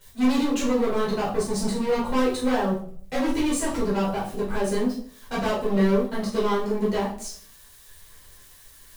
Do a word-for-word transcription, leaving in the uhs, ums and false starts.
You needn't trouble your mind about business until you are quite well. Everything is settled about that for the present, about the mill and the land and the debts.